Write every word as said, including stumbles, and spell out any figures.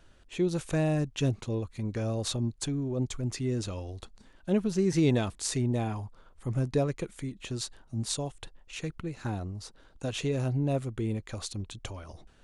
She was a fair, gentle-looking girl, some two and twenty years old, and it was easy enough to see now, from her delicate features and soft, shapely hands, that she had never been accustomed to toil.